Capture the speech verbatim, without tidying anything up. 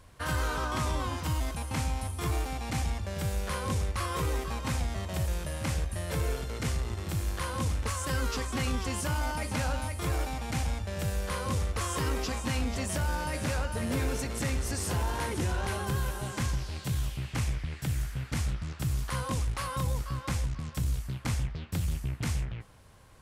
Soundtrack named Desire. Soundtrack named Desire. The music takes us higher.